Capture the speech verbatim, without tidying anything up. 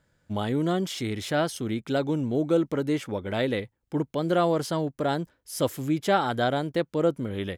हुमायूनान शेरशाह सूरीक लागून मोगल प्रदेश वगडायले, पूण पंदरा वर्सां उपरांत सफवीच्या आदारान ते परत मेळयले.